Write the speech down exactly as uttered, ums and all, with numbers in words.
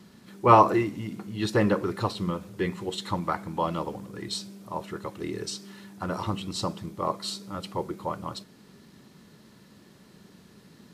Well, you, you just end up with a customer being forced to come back and buy another one of these after a couple of years, and at a hundred and something bucks, that's probably quite nice.